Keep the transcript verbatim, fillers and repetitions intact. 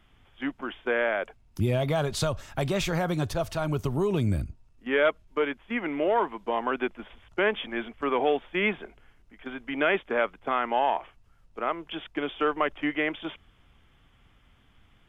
super sad. Yeah, I got it. So I guess you're having a tough time with the ruling then. Yep, but it's even more of a bummer that the suspension isn't for the whole season, because it'd be nice to have the time off. But I'm just going to serve my two games suspension.